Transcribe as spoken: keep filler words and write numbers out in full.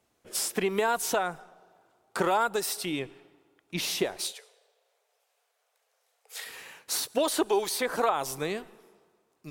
стремятся к радости и счастью. Способы у всех разные,